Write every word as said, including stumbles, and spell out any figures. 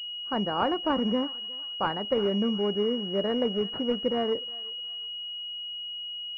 அந்த ஆளை பாருங்க, பணத்தை எண்ணும் போது விரல்ல எச்சி வைக்கிறாரு.